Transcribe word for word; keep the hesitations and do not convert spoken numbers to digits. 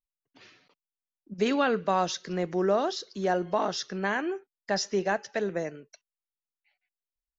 Viu al bosc nebulós i al bosc nan castigat pel vent.